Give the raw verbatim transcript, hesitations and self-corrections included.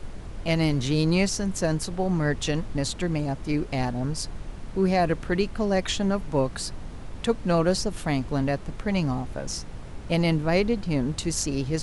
An ingenious and sensible merchant, Mister Matthew Adams, who had a pretty collection of books, took notice of Franklin at the printing office and invited him to see his